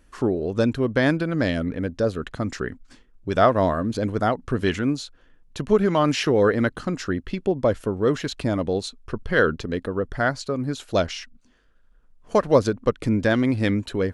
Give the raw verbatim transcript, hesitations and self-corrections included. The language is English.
cruel than to abandon a man in a desert country, without arms and without provisions, to put him on shore in a country peopled by ferocious cannibals, prepared to make a repast on his flesh. What was it but condemning him to a